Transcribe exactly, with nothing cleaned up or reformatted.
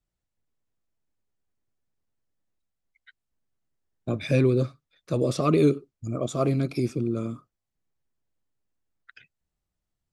طب حلو ده. طب اسعار ايه؟ يعني الاسعار هناك ايه في ال